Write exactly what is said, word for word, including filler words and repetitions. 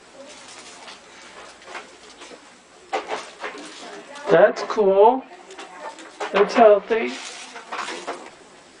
That's cool. That's healthy.